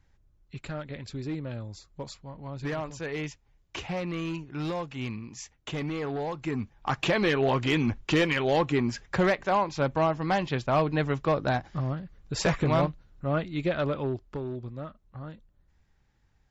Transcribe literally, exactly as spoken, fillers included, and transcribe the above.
He can't get into his emails. What's what? Why is the answer is Kenny Loggins. Kenny Loggin. Ah, Kenny Loggin. Kenny Loggins. Correct answer. Brian from Manchester. I would never have got that. All right. The second, second one, one, right? You get a little bulb and that, right?